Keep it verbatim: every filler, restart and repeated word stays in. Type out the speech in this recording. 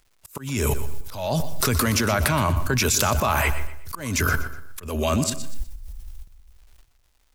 for you. Call, click Grainger dot com, or just stop by. Grainger, for the ones